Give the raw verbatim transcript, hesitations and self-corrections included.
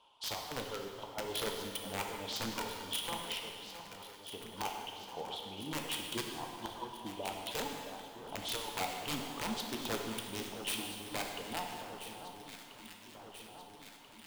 Solitary pi was open to more than a single construction. It might, of course, mean that she did not know who that killed her, and so by inference be taken to be what she was left enough.